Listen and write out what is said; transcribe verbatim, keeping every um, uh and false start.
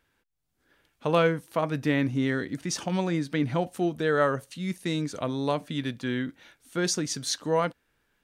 Hello, Father Dan here. If this homily has been helpful, there are a few things I'd love for you to do. Firstly, subscribe.